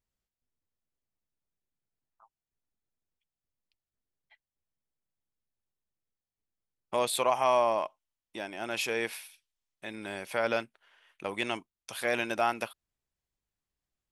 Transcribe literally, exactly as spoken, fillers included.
هو الصراحة يعني أنا شايف إن فعلا لو جينا تخيل إن ده عندك